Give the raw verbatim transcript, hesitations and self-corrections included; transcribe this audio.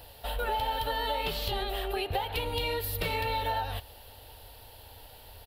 Revelation, we beckon you, Spirit of